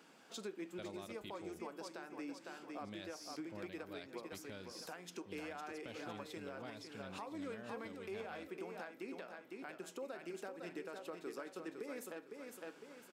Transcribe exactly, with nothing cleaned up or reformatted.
So it will be easier for you to understand the uh, bit of big data framework thanks to A I and machine learning. How will you implement A I if you don't have data? And to store that data within data structures, right? So the base